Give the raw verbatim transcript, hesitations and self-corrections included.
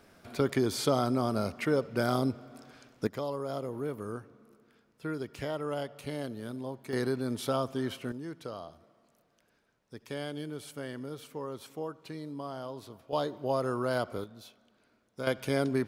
took his son on a trip down the Colorado River through the Cataract Canyon located in southeastern Utah. The canyon is famous for its fourteen miles of whitewater rapids that can be